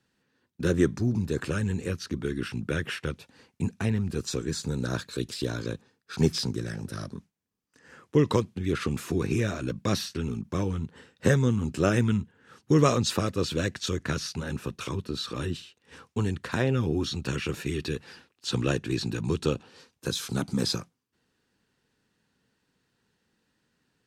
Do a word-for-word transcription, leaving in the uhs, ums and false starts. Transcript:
Da wir Buben der kleinen erzgebirgischen Bergstadt in einem der zerrissenen Nachkriegsjahre schnitzen gelernt haben. Wohl konnten wir schon vorher alle basteln und bauen, hämmern und leimen, wohl war uns Vaters Werkzeugkasten ein vertrautes Reich, und in keiner Hosentasche fehlte, zum Leidwesen der Mutter, das Schnappmesser.